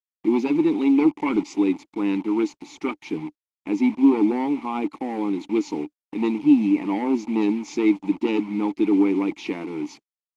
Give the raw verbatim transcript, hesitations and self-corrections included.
It was evidently no part of Slade's plan to risk destruction, as he blew a long, high call on his whistle, and then he and all his men, save the dead, melted away like shadows.